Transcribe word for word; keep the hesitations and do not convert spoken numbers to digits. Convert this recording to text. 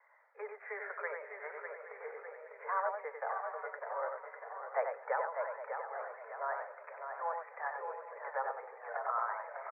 Is it true for great musicians to challenge yourself to look at the world that you don't like, your study, the development of your mind?